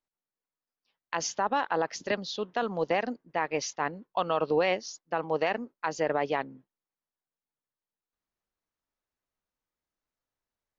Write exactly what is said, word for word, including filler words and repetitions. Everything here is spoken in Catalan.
Estava a l'extrem sud del modern Daguestan o nord-oest del modern Azerbaidjan.